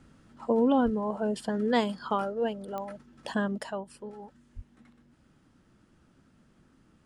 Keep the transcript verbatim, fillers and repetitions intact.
好耐無去粉嶺海榮路探舅父